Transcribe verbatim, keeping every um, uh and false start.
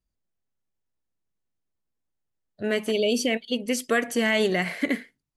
ما تقلقيش، اعملي ديش بارتي هايلة.